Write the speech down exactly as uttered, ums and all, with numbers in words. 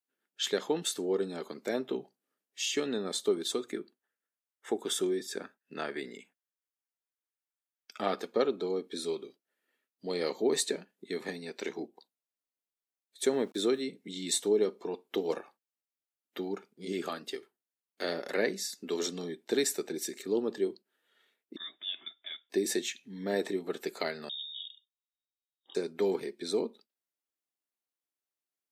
шляхом створення контенту, що не на сто відсотків фокусується на війні. А тепер до епізоду. Моя гостя Євгенія Трегуб. В цьому епізоді її історія про Тор, тур гігантів. Рейс довжиною триста тридцять кілометрів і тисяч метрів вертикально. Це довгий епізод,